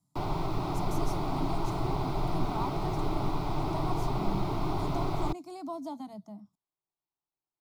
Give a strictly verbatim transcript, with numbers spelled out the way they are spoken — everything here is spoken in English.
बहुत ज्यादा रहता है।